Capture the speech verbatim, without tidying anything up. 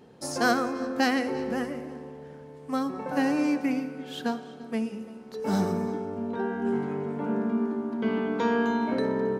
Some baby, my baby shut me down.